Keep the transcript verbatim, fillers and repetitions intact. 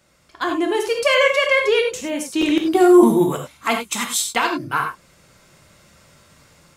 I'm the most intelligent and interesting. No, I've just done my...